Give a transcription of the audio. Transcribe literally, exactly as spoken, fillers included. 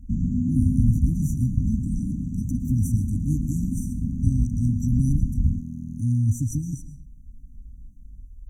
situation.